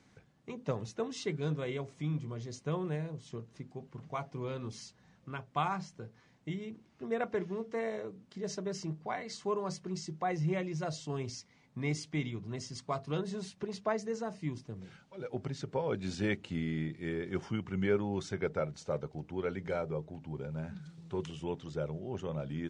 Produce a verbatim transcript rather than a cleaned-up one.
Então, estamos chegando aí ao fim de uma gestão, né? O senhor ficou por quatro anos na pasta. E a primeira pergunta é, eu queria saber assim, quais foram as principais realizações nesse período, nesses quatro anos, e os principais desafios também? Olha, o principal é dizer que eh, eu fui o primeiro secretário de Estado da Cultura ligado à cultura, né? Todos os outros eram ou jornalistas,